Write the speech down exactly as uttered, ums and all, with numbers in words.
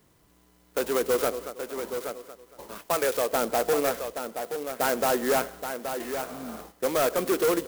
弟兄們早晨，弟兄們早晨。翻嚟嘅時候大唔大風啊？大唔大風啊？大唔大雨啊？大唔大雨啊？咁啊，今朝早啲